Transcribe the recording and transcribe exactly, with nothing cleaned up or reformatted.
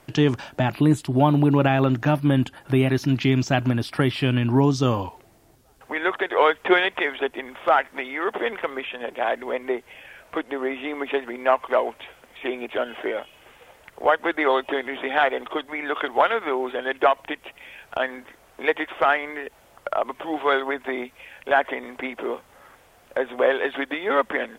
by at least one Windward Island government, the Edison James administration in Roseau. We looked at alternatives that, in fact, the European Commission had had when they put the regime which has been knocked out, saying it's unfair. What were the alternatives they had, and could we look at one of those and adopt it and let it find um, approval with the Latin people as well as with the European?